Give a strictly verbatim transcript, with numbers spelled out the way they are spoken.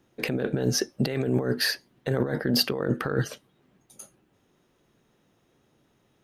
commitments, Damon works in a record store in Perth.